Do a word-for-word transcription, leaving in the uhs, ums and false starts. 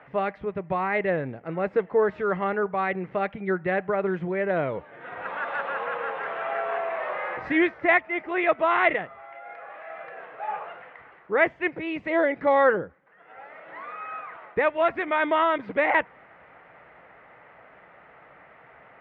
fucks with a Biden. Unless, of course, you're Hunter Biden fucking your dead brother's widow. She was technically a Biden. Rest in peace, Aaron Carter. That wasn't my mom's bet.